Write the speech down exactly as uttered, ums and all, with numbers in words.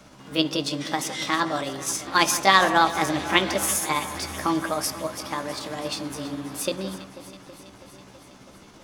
vintage and classic car bodies. I started off as an apprentice at Concourse Sports Car Restorations in Sydney.